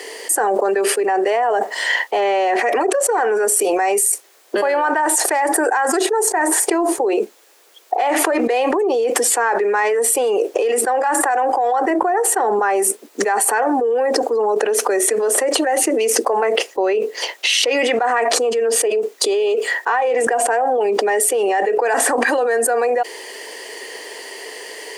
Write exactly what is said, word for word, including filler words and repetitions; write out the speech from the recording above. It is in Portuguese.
Quando eu fui na dela, é, faz muitos anos, assim, mas foi uma das festas, as últimas festas que eu fui. É, foi bem bonito, sabe? Mas, assim, eles não gastaram com a decoração, mas gastaram muito com outras coisas. Se você tivesse visto como é que foi, cheio de barraquinha de não sei o quê. Ah, eles gastaram muito, mas, assim, a decoração, pelo menos, a mãe dela